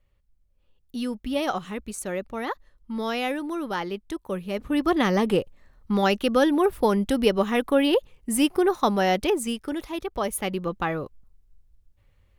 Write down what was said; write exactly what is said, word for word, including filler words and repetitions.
U P আই অহাৰ পিছৰে পৰা মই আৰু মোৰ ৱালেটটো কঢ়িয়াই ফুৰিব নালাগে। মই কেৱল মোৰ ফোনটো ব্যৱহাৰ কৰিয়েই যিকোনো সময়তে যিকোনো ঠাইতে পইচা দিব পাৰোঁ।